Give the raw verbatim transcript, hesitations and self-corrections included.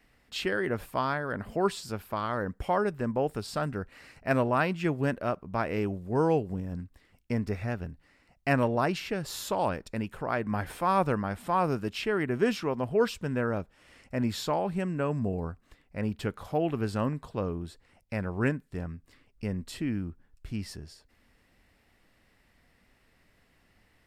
chariot of fire and horses of fire and parted them both asunder. And Elijah went up by a whirlwind into heaven. And Elisha saw it, and he cried, My father, my father, the chariot of Israel and the horsemen thereof. And he saw him no more, and he took hold of his own clothes and rent them in two pieces.